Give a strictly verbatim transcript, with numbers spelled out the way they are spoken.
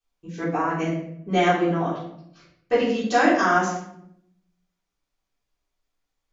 for a bargain. Now we're not. But if you don't ask,